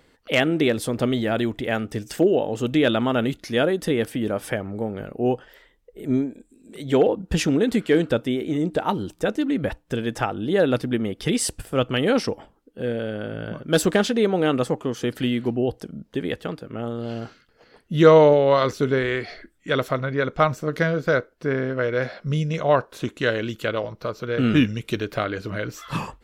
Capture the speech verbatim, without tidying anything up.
en del som Tamiya hade gjort i en till två, och så delar man den ytterligare i tre, fyra, fem gånger. Och jag personligen tycker jag inte att det är inte alltid att det blir bättre detaljer eller att det blir mer krisp för att man gör så. Uh, men så kanske det är många andra saker också i flyg och båt, det vet jag inte. Men uh... ja, alltså det i alla fall när det gäller pansar kan jag säga att eh, vad är det? Mini Art tycker jag är likadant. Alltså det är mm. hur mycket detaljer som helst.